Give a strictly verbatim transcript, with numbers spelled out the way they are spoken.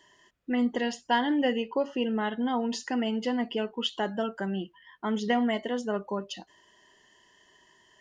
Mentrestant em dedico a filmar-ne uns que mengen aquí al costat del camí, a uns deu metres del cotxe.